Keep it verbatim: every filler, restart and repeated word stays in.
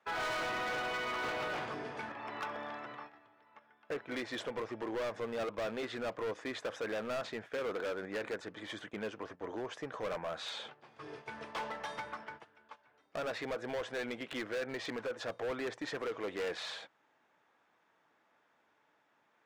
Εκκλήσεις στον Πρωθυπουργό Ανθώνη Αλμπανίζη να προωθήσει τα αυστραλιανά συμφέροντα κατά τη διάρκεια της επίσκεψης του Κινέζου Πρωθυπουργού στην χώρα μας. Ανασχηματισμός στην ελληνική κυβέρνηση μετά τις απώλειες στις ευρωεκλογές.